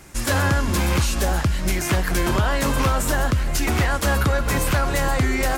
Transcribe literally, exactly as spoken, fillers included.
Там мечта, не закрываю глаза, тебя такой представляю я.